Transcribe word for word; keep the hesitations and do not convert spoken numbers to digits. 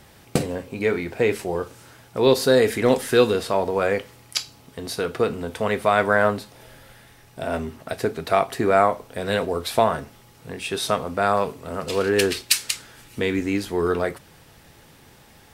you know, you get what you pay for. I will say, if you don't fill this all the way, instead of putting the twenty-five rounds, um, I took the top two out, and then it works fine. And it's just something about, I don't know what it is. Maybe these were like